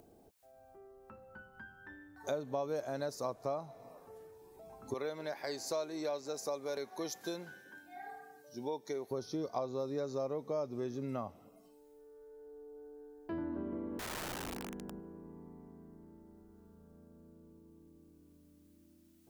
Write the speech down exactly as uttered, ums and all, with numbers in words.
Ez bavê Enes Ata kurê min ê heyî salî yazdeh sal berê kuştin ji bo kêfxweşî û azadiya zaroka dibêjim na.